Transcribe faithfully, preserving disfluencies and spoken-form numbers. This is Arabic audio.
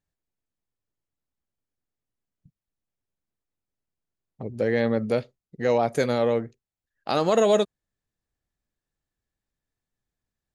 طب ده جامد ده، جوعتنا يا راجل. انا مره برضه